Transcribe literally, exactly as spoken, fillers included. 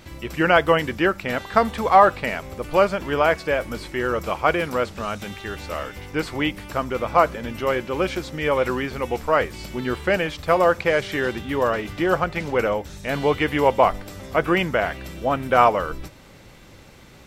If you're not going to deer camp, come to our camp, the pleasant, relaxed atmosphere of the Hut Inn restaurant in Kearsarge. This week, come to the Hut and enjoy a delicious meal at a reasonable price. When you're finished, tell our cashier that you are a deer hunting widow and we'll give you a buck. A greenback, one dollar.